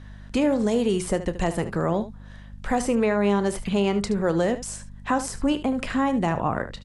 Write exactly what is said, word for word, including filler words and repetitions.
"Dear lady," said the peasant girl, pressing Mariana's hand to her lips, "how sweet and kind thou art!